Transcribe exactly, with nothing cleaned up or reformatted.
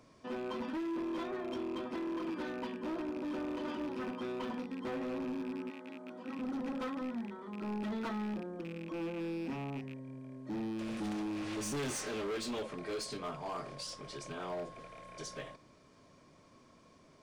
This is an original from Ghost in My Arms, which is now disbanded.